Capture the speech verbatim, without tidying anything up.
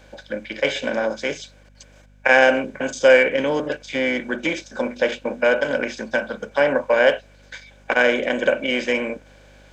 multiple imputation analyses. Um, and so in order to reduce the computational burden, at least in terms of the time required, I ended up using